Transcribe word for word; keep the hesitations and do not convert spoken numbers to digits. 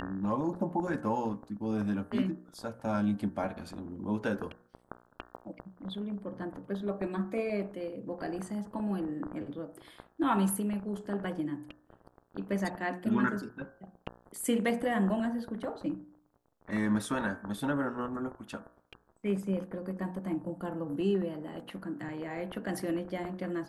No, me gusta un poco de todo, tipo desde los Mm, Beatles hasta Linkin Park, así, me gusta de todo. ok, eso es lo importante. Pues lo que más te, te vocaliza es como el, el rock. No, a mí sí me gusta el vallenato. Y pues acá el que ¿Algún más escucha. artista? Silvestre Dangond, ¿has escuchado? Sí. Eh, me suena, me suena, pero no, no lo he escuchado. Sí, sí, él creo que canta también con Carlos Vive, él ha hecho, can- ha hecho canciones ya internacionales.